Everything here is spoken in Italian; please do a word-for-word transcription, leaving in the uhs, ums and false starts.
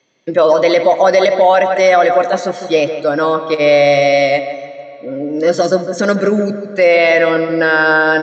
Ho delle, po- ho delle porte, ho le porte a soffietto, no? Che non so, sono, sono brutte, non,